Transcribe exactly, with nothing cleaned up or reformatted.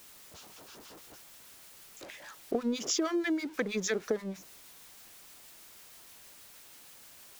унесенными призраками